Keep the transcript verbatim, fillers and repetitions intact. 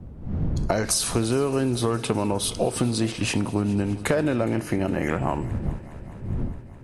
Als Friseurin sollte man aus offensichtlichen Gründen keine langen Fingernägel haben.